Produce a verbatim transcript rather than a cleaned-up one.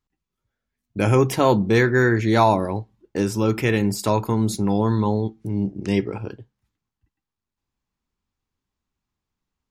The Hotel Birger Jarl is located in Stockholm's Norrmalm neighborhood.